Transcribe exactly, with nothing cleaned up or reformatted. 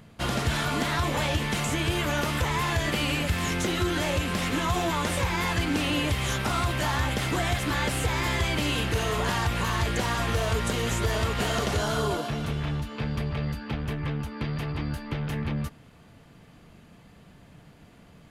Now wait, zero gravity, too late, no one's having me. Oh God, where's my sanity? Go up high, down low, too slow, go, go.